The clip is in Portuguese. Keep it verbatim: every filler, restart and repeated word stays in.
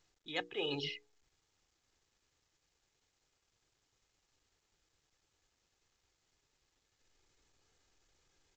e aprende.